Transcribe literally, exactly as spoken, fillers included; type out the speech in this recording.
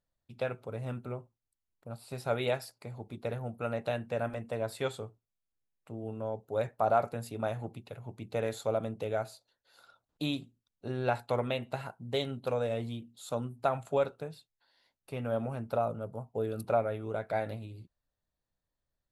Júpiter, por ejemplo, que no sé si sabías que Júpiter es un planeta enteramente gaseoso. Tú no puedes pararte encima de Júpiter. Júpiter es solamente gas. Y las tormentas dentro de allí son tan fuertes que no hemos entrado, no hemos podido entrar. Hay huracanes y